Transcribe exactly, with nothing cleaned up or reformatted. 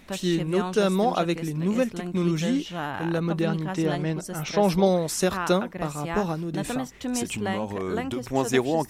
Puis notamment avec les nouvelles technologies, la modernité amène un changement certain par rapport à nos défunts. C'est une mort deux point zéro en